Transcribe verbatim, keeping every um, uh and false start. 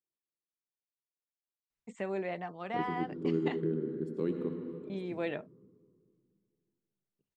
Y se vuelve a Por eso enamorar. siempre tuve que ser estoico. Y bueno,